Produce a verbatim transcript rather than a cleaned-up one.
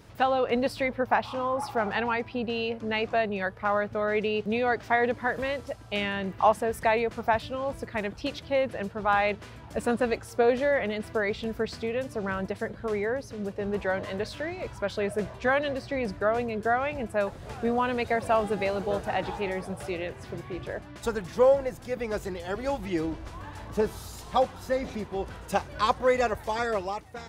Fellow industry professionals from N Y P D, NYPA, New York Power Authority, New York Fire Department, and also Skydio professionals to kind of teach kids and provide a sense of exposure and inspiration for students around different careers within the drone industry, especially as the drone industry is growing and growing, and so we want to make ourselves available to educators and students for the future. So the drone is giving us an aerial view to help save people, to operate at a fire a lot faster.